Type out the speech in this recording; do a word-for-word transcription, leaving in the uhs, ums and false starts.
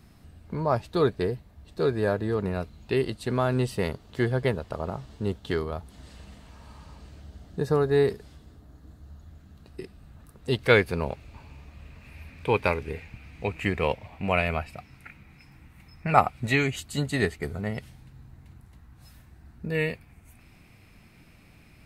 まあ一人で一人でやるようになっていちまんにせんきゅうひゃくえんだったかな、日給が。でそれでいっかげつのトータルでお給料もらいました。まあじゅうしちにちですけどね。で